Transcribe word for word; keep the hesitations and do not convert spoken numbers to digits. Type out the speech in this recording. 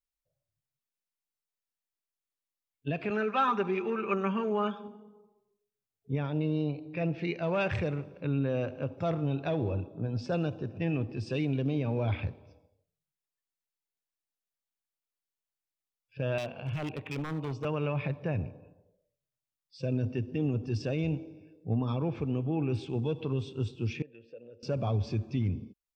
لكن البعض بيقول إن هو يعني كان في أواخر القرن الأول من سنة اثنين وتسعين لمية وواحد. فهل إكليماندوس ده ولا واحد تاني؟ سنة اثنين وتسعين، ومعروف إن بولس وبطرس استشهدوا سنة سبعة وستين.